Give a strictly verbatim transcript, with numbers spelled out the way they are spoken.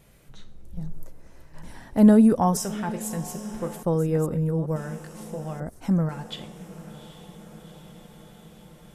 Yeah. I know you also have extensive portfolio in your work for hemorrhagic